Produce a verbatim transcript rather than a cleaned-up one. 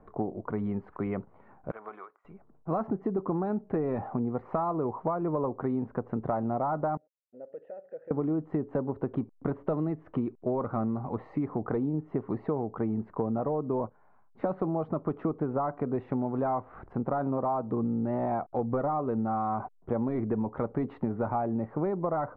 української революції. Власне, ці документи, універсали, ухвалювала Українська Центральна Рада. На початках революції це був такий представницький орган усіх українців, усього українського народу. Часом можна почути закиди, що, мовляв, Центральну Раду не обирали на прямих демократичних загальних виборах.